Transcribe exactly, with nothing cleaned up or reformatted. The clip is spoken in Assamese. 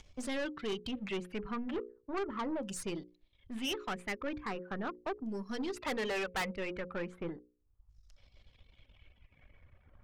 মেনেজাৰৰ ক্ৰিয়েটিভ দৃষ্টিভংগী মোৰ ভাল লাগিছিল, যি সঁচাকৈ ঠাইখনক এক মোহনীয় স্থানলৈ ৰূপান্তৰিত কৰিছিল।